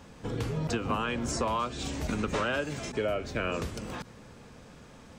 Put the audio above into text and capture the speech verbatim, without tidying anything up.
divine sauce and the bread, get out of town.